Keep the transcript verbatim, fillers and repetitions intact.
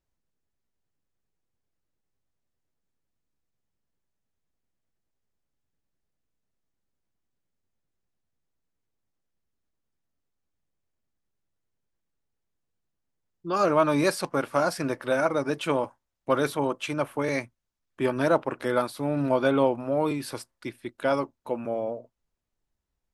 No, hermano, y es súper fácil de crearla. De hecho, por eso China fue pionera porque lanzó un modelo muy sofistificado como